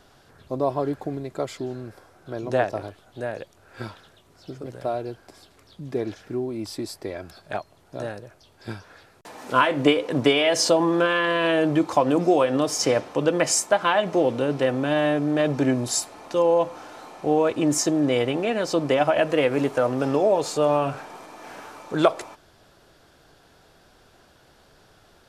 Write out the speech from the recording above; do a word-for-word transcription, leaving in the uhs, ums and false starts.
Og da har du kommunikasjon mellom det dette her. Det er det. Ja. Så, Så dette det. er et delpro i system. Ja, det ja. er det. Ja. Nei, det, det som du kan jo gå inn og se på det meste her, både det med, med brunst og, og insemineringer. Altså det har jeg drevet litt med nå, og så lagt